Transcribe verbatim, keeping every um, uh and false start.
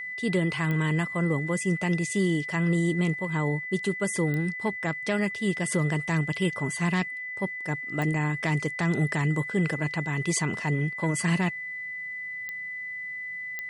ที่เดินทางมานครหลวงวอชิงตันดีซีครั้งนี้แม่นพวกเฮามีจุดประสงค์พบกับเจ้าหน้าที่กระทรวงการต่างประเทศของสหรัฐพบกับบรรดาการจัดตั้งองค์การบ่ขึ้นกับรัฐบาลที่สำคัญของสหรัฐ